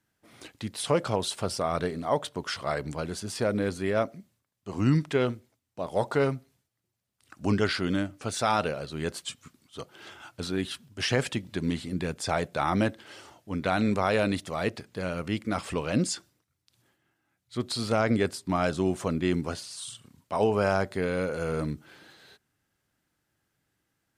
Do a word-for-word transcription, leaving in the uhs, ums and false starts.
die Zeughausfassade in Augsburg schreiben, weil das ist ja eine sehr berühmte, barocke, wunderschöne Fassade. Also jetzt, so. Also ich beschäftigte mich in der Zeit damit und dann war ja nicht weit der Weg nach Florenz. Sozusagen jetzt mal so von dem, was Bauwerke, ähm,